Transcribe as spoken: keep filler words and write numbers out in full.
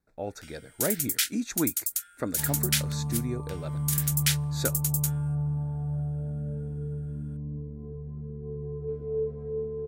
all together, right here, each week, from the comfort of Studio eleven. So,